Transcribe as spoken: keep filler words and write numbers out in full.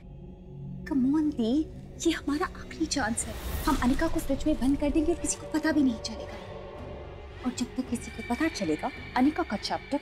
Come on the, ये हमारा आखिरी चांस है। हम अनिका को फ्रिज में बंद कर देंगे और किसी को पता भी नहीं चलेगा। और जब तक किसी को पता चलेगा, अनिका का चैप्टर